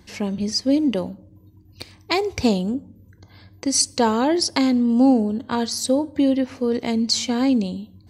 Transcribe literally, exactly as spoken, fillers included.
from his window and think, the stars and moon are so beautiful and shiny.